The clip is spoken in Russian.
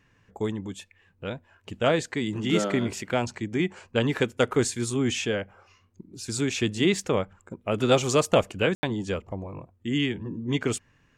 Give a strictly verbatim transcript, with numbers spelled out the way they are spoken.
какой-нибудь, да, китайской, индийской, да. мексиканской еды. Для них это такое связующее, связующее действо. А даже в заставке, да, ведь они едят, по-моему. И микрос...